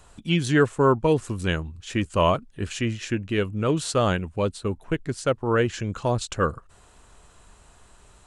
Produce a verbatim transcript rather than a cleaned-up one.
Easier for both of them, she thought, if she should give no sign of what so quick a separation cost her.